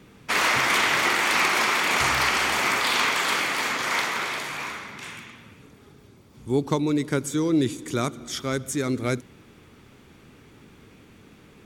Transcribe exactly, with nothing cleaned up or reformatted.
Wo Kommunikation nicht klappt, schreibt sie am dreizehnten